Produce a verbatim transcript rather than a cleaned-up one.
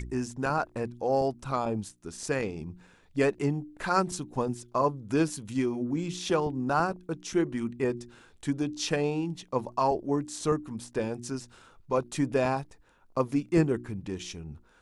effect is not at all times the same, yet in consequence of this view we shall not attribute it to the change of outward circumstances, but to that of the inner condition,